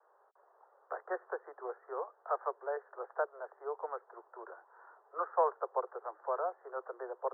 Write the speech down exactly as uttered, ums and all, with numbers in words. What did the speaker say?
Aquesta situació afebleix l'estat-nació com a estructura, no sols de portes enfora, sinó també de portes